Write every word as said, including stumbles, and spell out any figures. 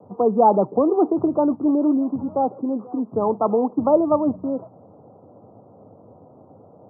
Rapaziada, quando você clicar no primeiro link que tá aqui na descrição, tá bom? Que vai levar você